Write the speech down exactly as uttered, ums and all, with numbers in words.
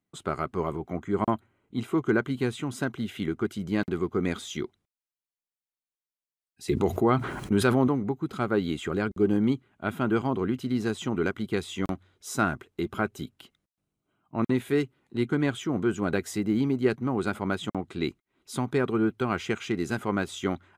Par rapport à vos concurrents, il faut que l'application simplifie le quotidien de vos commerciaux. C'est pourquoi nous avons donc beaucoup travaillé sur l'ergonomie afin de rendre l'utilisation de l'application simple et pratique. En effet, les commerciaux ont besoin d'accéder immédiatement aux informations clés, sans perdre de temps à chercher des informations